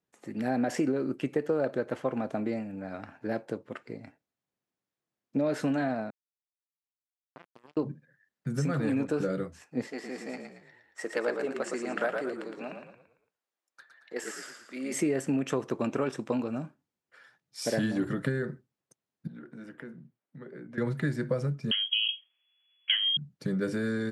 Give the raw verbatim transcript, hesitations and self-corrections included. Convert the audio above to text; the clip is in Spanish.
Sí, nada más, sí, lo quité toda la plataforma también en la laptop porque no es una De cinco manejo, minutos, claro. sí, sí, sí, sí, se te va el tiempo así bien rápido, pues, ¿no? Es y sí, es mucho autocontrol, supongo, ¿no? Para Sí, yo creo que, yo- yo creo que, eh, digamos que ese pasatiempo tiende a ser